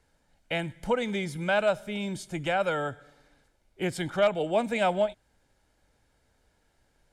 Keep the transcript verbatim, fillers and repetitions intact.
And putting these meta themes together, it's incredible. One thing I want